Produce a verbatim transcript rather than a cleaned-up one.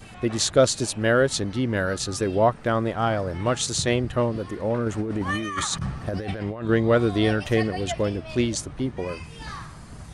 They discussed its merits and demerits as they walked down the aisle in much the same tone that the owners would have used had they been wondering whether the entertainment was going to please the people or